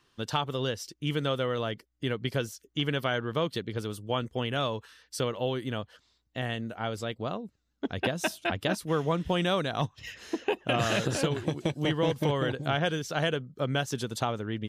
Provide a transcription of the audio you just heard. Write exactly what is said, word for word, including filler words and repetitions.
the top of the list, even though there were like, you know, because even if I had revoked it because it was one point oh, so it always, you know, and I was like, well, I guess, I guess we're one point oh now. Uh, so we rolled forward. I had a, I had a, a message at the top of the README